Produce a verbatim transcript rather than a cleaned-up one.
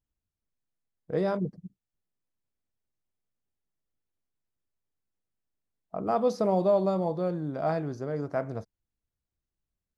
ايه يا عم. لا بص، انا موضوع والله موضوع الاهلي والزمالك ده تعبني نفسيا.